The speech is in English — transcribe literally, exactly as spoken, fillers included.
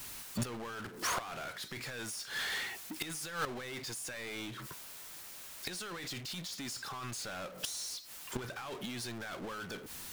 the word product, because is there a way to say, is there a way to teach these concepts without using that word that